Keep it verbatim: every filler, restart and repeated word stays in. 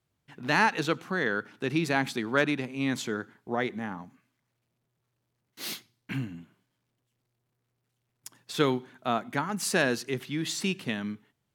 That is a prayer that he's actually ready to answer right now. So uh, God says, if you seek him,